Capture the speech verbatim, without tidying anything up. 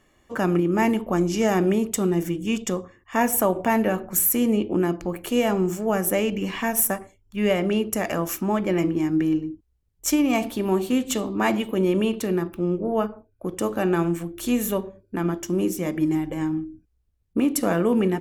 mlimani kwa njia ya mito na vijito, hasa upande wa kusini unapokea mvua zaidi, hasa juu ya mita elfu moja na mia mbili. Chini ya kimo hicho, maji kwenye mito inapungua kutoka na mvukizo na matumizi ya binadamu. Mito ya Rumi